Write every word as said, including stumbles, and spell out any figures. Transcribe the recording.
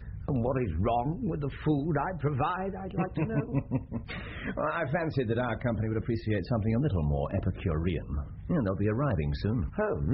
And what is wrong with the food I provide, I'd like to know? Well, I fancied that our company would appreciate something a little more Epicurean. And they'll be arriving soon. Oh,